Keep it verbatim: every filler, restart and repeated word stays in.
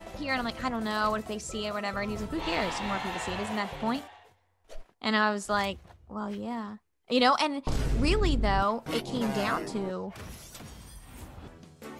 here, and I'm like, I don't know, what if they see it or whatever? And he was like, who cares? More people see it, isn't that the point? And I was like, well, yeah. You know, and really, though, it came down to